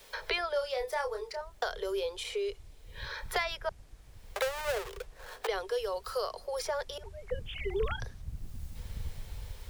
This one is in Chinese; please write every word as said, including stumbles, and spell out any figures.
并留言在文章的留言区。在一个公园里，两个游客互相依偎着取暖。